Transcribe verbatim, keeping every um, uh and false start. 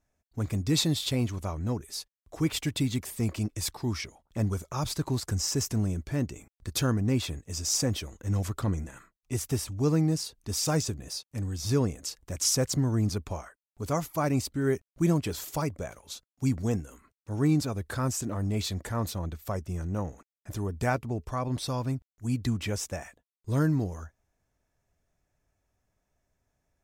When conditions change without notice, quick strategic thinking is crucial. And with obstacles consistently impending, determination is essential in overcoming them. It's this willingness, decisiveness, and resilience that sets Marines apart. With our fighting spirit, we don't just fight battles, we win them. Marines are the constant our nation counts on to fight the unknown. And through adaptable problem solving, we do just that. Learn more